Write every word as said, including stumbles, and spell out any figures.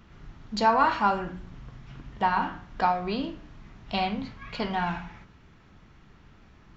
Jawaharlal Gauri and Ketna